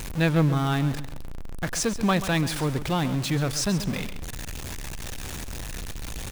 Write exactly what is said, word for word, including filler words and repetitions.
Never mind. Accept my thanks for the client you have sent me.